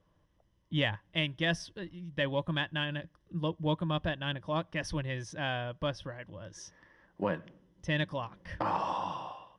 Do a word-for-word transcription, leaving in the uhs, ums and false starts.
Yeah, and guess they woke him at nine. Woke him up at nine o'clock. Guess when his uh, bus ride was? When? Ten o'clock. Oh.